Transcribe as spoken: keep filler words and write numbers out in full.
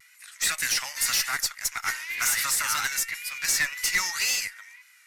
Ich glaube, wir schauen uns das Schlagzeug erstmal an, was, was da so alles gibt. So ein bisschen Theorie.